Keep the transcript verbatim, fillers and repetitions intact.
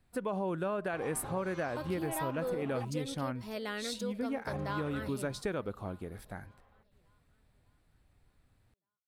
با حولا در اظهار دعوی رسالت الهیشان شیوه انبیای گذشته را به کار گرفتند.